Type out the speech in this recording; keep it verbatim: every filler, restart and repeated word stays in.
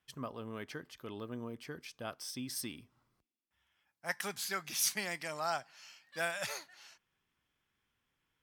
about Living Way Church, go to living way church dot c c. That clip still gets me, I ain't gonna lie. That